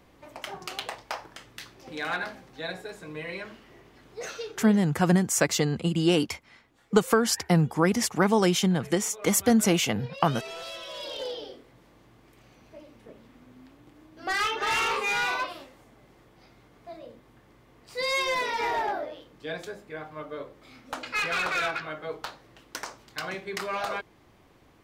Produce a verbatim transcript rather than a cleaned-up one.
Tiana, Genesis, and Miriam. Doctrine and Covenants, section eighty-eight. The first and greatest revelation of this dispensation on the... Genesis, get off my boat. Tiana, get off my boat. How many people are on my boat?